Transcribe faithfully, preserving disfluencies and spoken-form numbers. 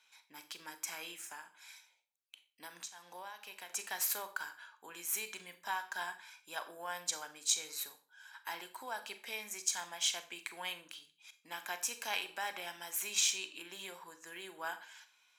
na kimataifa, na mchango wake katika soka ulizidi mipaka ya uwanja wa michezo. Alikuwa kipenzi cha mashabiki wengi, na katika ibada ya mazishi iliyohudhuriwa